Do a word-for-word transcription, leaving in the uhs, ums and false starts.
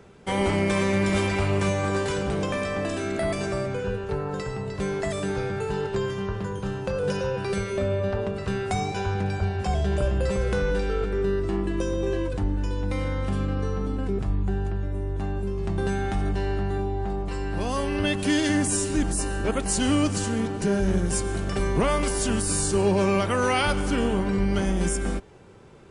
Every two, three days runs through the soul like a ride through a maze.